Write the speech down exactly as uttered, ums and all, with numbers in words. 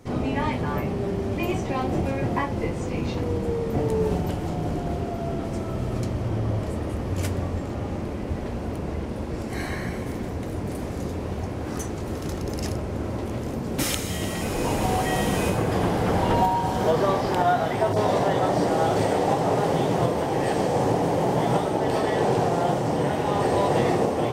The I line. Please transfer at this station.